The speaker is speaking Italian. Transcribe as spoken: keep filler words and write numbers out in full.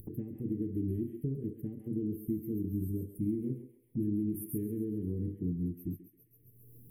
capo di gabinetto e capo dell'ufficio legislativo nel Ministero dei Lavori Pubblici.